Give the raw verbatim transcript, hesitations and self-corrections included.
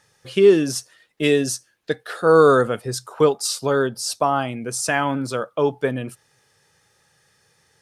His is the curve of his quilt slurred spine. The sounds are open and